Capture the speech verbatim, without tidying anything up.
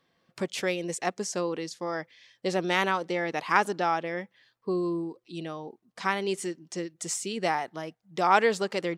portray in this episode is for there's a man out there that has a daughter who, you know, kind of needs to, to to see that like daughters look at their